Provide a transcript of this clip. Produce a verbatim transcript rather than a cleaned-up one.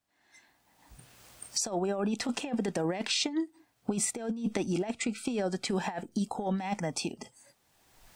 So we already took care of the direction. We still need the electric field to have equal magnitude.